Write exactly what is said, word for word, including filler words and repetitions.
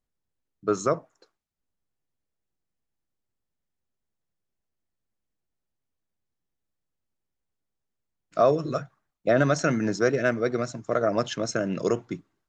بالظبط. اه والله. يعني انا مثلا بالنسبه لي، انا لما باجي مثلا اتفرج على ماتش مثلا اوروبي